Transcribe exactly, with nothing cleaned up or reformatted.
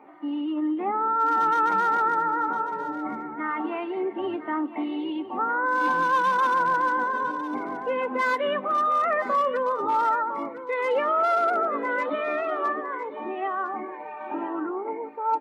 明亮，那夜莺地上栖盼，月下的花儿都入梦，只有那夜晚香，不如